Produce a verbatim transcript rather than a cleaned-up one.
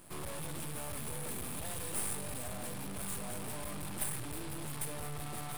Medicine, I much I want to die.